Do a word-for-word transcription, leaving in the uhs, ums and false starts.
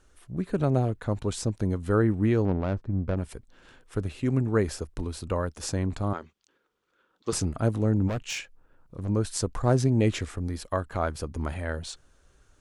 we could now accomplish something of very real and lasting benefit for the human race of Pellucidar at the same time. Listen, I've learned much of a most surprising nature from these archives of the Mahars.